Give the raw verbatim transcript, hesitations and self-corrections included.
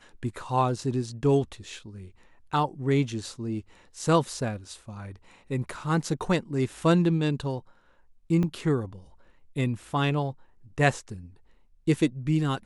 because it is doltishly, outrageously self-satisfied, and consequently fundamental, incurable, and final, destined, if it be not